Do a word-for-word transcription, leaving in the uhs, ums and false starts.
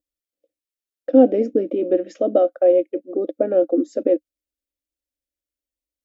Kāda izglītība ir vislabākā, ja grib gūt panākumus sabiedrībā?